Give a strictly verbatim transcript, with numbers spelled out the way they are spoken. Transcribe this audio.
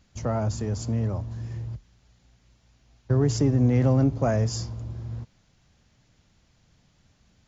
triosseous needle. Here we see the needle in place.